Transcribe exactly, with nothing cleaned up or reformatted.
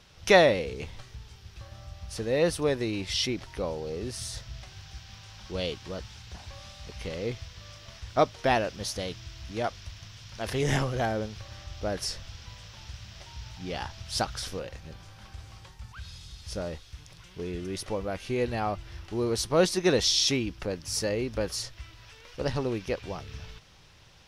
Okay. So there's where the sheep goal is. Wait, what? Okay. Oh, bad mistake. Yep. I think that would happen. But, yeah. Sucks for it. So, we respawn back here. Now, we were supposed to get a sheep, I'd say, but where the hell do we get one?